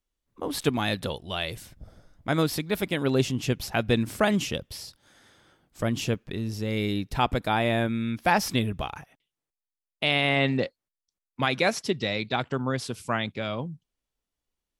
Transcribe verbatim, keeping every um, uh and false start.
most of my adult life, my most significant relationships have been friendships. Friendship is a topic I am fascinated by. And my guest today, Doctor Marissa Franco,